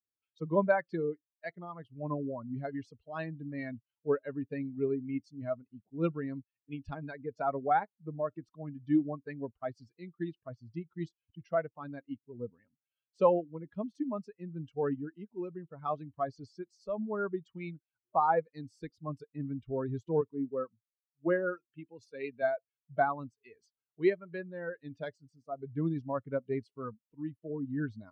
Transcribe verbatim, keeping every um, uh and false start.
So going back to economics one oh one, you have your supply and demand where everything really meets and you have an equilibrium. Anytime that gets out of whack, the market's going to do one thing where prices increase, prices decrease to try to find that equilibrium. So when it comes to months of inventory, your equilibrium for housing prices sits somewhere between five and six months of inventory historically where, where people say that balance is. We haven't been there in Texas since I've been doing these market updates for three, four years now.